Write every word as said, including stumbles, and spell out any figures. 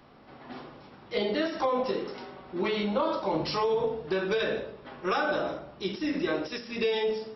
In this context, we not control the verb. Rather, it is the antecedent